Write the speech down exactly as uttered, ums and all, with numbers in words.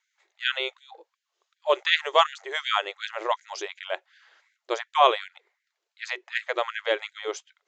ja niin kuin, on tehnyt varmasti hyvää niin kuin esimerkiksi rockmusiikille tosi paljon. Ja sitten ehkä tommonen vielä niin kuin just